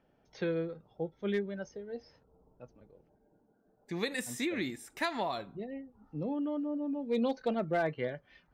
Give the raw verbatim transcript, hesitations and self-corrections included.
to hopefully win a series. That's my goal. To win a I'm series? Sorry. Come on! Yeah, no, no, no, no, no. We're not gonna brag here.